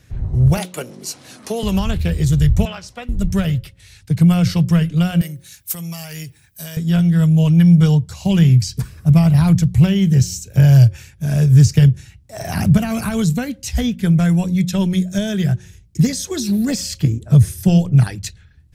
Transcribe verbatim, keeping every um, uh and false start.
Weapons. Paul the Moniker is with me. Paul, I've spent the break, the commercial break, learning from my uh, younger and more nimble colleagues about how to play this uh, uh, this game. Uh, but I, I was very taken by what you told me earlier. This was risky of Fortnite.